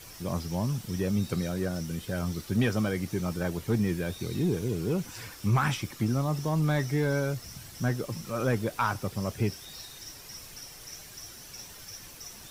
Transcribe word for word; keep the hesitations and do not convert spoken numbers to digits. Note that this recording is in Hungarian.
az van, ugye, mint ami a jelenetben is elhangzott, hogy mi az a melegítő nadrág, vagy hogy nézel ki, hogy másik pillanatban meg, meg a legártatlanabb hét